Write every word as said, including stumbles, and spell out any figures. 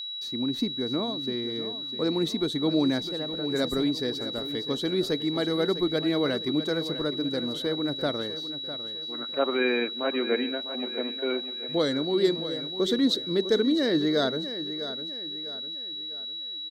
y municipios, ¿no? De, o de municipios y comunas de la, de la provincia de Santa Fe. José Luis, aquí Mario Garopo y Karina Volati. Muchas gracias por atendernos. ¿eh? Buenas tardes. Buenas tardes, Mario, Karina. ¿Cómo están ustedes? Bueno, muy bien. José Luis, me termina de llegar